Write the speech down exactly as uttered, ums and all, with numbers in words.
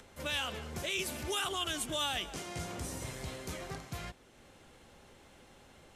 Found. He's well on his way.